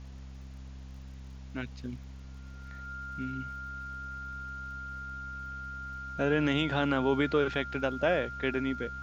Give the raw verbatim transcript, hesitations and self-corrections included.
अच्छा। हम्म। अरे नहीं खाना, वो भी तो इफेक्ट डालता है किडनी पे।